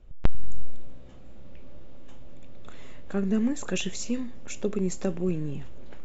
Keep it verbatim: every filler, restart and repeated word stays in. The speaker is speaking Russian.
когда мы скажи всем чтобы не с тобой не